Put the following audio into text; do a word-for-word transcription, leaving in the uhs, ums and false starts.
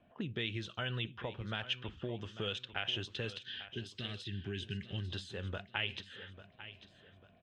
be his only proper match before the first Ashes Test that starts in Brisbane on December eighth.